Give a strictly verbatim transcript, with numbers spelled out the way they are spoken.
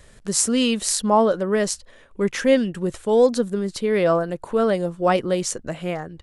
The sleeves, small at the wrist, were trimmed with folds of the material and a quilling of white lace at the hand.